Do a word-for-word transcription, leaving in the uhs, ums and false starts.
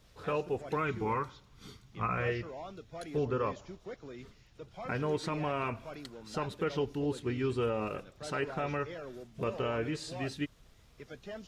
help of pry bar, I pulled it off. I know some uh, some special tools we use a side hammer, but uh, this this